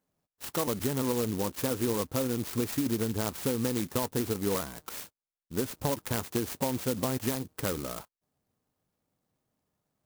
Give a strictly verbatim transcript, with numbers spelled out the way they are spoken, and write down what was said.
Scholar General, and watch as your opponents wish you didn't have so many copies of your axe. This podcast is sponsored by Jank Cola.